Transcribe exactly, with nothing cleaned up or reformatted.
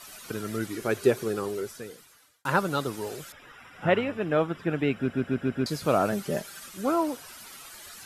in the movie if I definitely know I'm going to see it. I have another rule. How do you even know if it's going to be a good, good, good, good, good? Just what I don't get. Well,